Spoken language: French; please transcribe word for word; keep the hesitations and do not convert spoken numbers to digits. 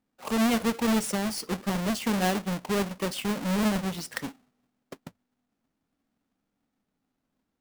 Première reconnaissance au plan national d'une cohabitation non enregistrée.